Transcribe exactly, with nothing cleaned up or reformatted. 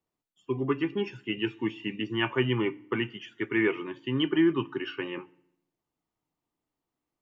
Сугубо технические дискуссии без необходимой политической приверженности не приведут к решениям.